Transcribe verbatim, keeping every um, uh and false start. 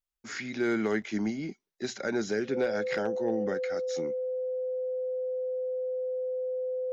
Trophophile Leukämie ist eine seltene Erkrankung bei Katzen.